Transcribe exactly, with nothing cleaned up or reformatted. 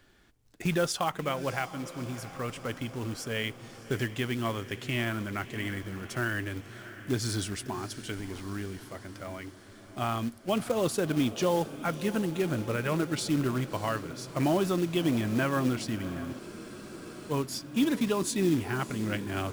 He does talk about what happens when he's approached by people who say that they're giving all that they can and they're not getting anything in return, and this is his response, which I think is really fucking telling. Um, one fellow said to me, "Joel, I've given and given, but I don't ever seem to reap a harvest. I'm always on the giving end, never on the receiving end." Quotes, even if you don't see anything happening right now,